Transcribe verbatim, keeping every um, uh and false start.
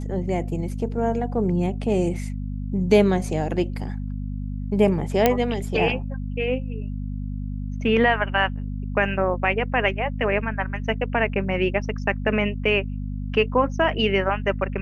O sea, tienes que probar la comida que es demasiado rica. Demasiado es Ok, demasiado. ok. Sí, la verdad, cuando vaya para allá te voy a mandar mensaje para que me digas exactamente qué cosa y de dónde, porque